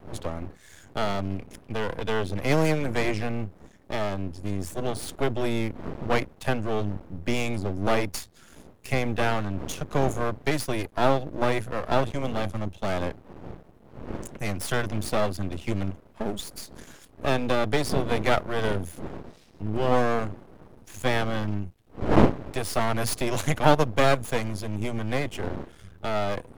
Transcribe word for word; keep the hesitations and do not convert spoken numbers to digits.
on. Um, there, there's an alien invasion, and these little squibbly white tendril beings of light came down and took over basically all life, or all human life on the planet. They inserted themselves into human hosts, and uh, basically they got rid of war, famine, dishonesty, like all the bad things in human nature. Uh,